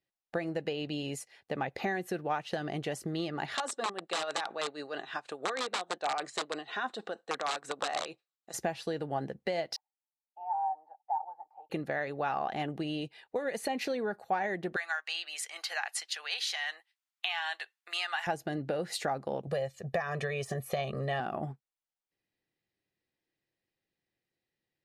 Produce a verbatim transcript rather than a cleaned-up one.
bring the babies, that my parents would watch them, and just me and my husband would go. That way we wouldn't have to worry about the dogs. They wouldn't have to put their dogs away, especially the one that bit. And that wasn't taken very well. And we were essentially required to bring our babies into that situation. And me and my husband both struggled with boundaries and saying no.